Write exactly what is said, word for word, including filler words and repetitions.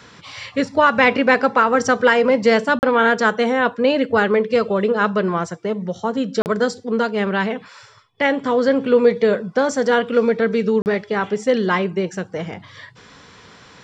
इसको आप battery backup, power supply में जैसा बनवाना चाहते हैं अपने रिक्वायरमेंट के अकॉर्डिंग आप बनवा सकते हैं। बहुत ही ज़बरदस्त उम्दा कैमरा है। टेन थाउजेंड किलोमीटर, दस हज़ार किलोमीटर भी दूर बैठ के आप इसे लाइव देख सकते हैं।